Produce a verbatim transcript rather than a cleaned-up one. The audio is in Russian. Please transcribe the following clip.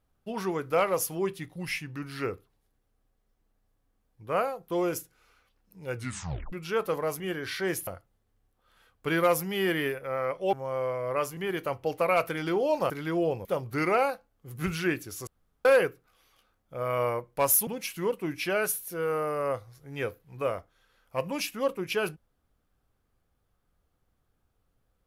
обслуживать даже свой текущий бюджет. Да, то есть бюджета в размере шесть, при размере, э, о, размере там полтора триллиона, триллиона, там дыра в бюджете составляет э, по сути одну четвертую часть, э, нет, да, одну четвертую часть